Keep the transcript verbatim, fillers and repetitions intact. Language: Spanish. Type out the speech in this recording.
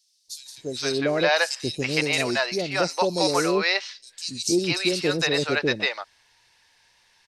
que el el celular celular te te genere genera una una adicción. adicción. ¿Vos ¿Vos cómo cómo lo lo ves ves y qué y qué visión visión tenés tenés sobre este sobre este tema? tema?